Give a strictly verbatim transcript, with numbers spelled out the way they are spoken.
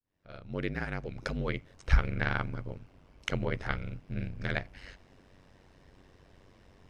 โมเดอร์นานะผมขโมยถังน้ำครับผมขโมยถังนั่นแหละ